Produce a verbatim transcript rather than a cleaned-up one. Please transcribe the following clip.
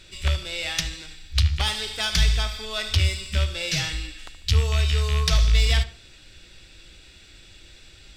To me and ban with a microphone into me and show you up me.